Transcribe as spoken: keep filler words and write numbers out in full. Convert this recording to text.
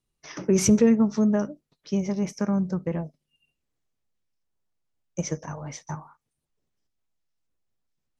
Porque siempre me confundo, pienso que es Toronto, pero es Ottawa, es Ottawa.